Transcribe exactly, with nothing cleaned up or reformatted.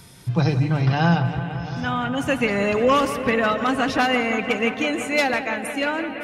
Después de ti no hay nada. No, no sé si de The Woz, pero más allá de, que, de quién sea la canción,